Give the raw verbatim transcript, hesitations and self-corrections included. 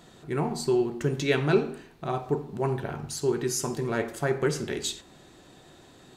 you know, so twenty milliliters, uh, put one gram. So it is something like five percentage.